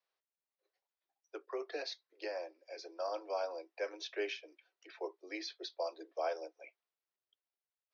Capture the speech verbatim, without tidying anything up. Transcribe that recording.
The protest began as a non-violent demonstration before police responded violently.